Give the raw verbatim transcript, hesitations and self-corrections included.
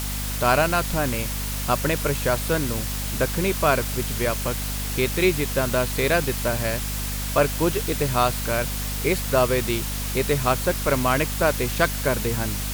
ਤਾਰਾਨਾਥਾ ਨੇ ਆਪਣੇ ਪ੍ਰਸ਼ਾਸਨ ਨੂੰ ਦੱਖਣੀ ਭਾਰਤ ਵਿੱਚ ਵਿਆਪਕ ਖੇਤਰੀ ਜਿੱਤਾਂ ਦਾ ਸਿਹਰਾ ਦਿੱਤਾ ਹੈ, ਪਰ ਕੁਝ ਇਤਿਹਾਸਕਾਰ ਇਸ ਦਾਅਵੇ ਦੀ ਇਤਿਹਾਸਕ ਪ੍ਰਮਾਣਿਕਤਾ 'ਤੇ ਸ਼ੱਕ ਕਰਦੇ ਹਨ।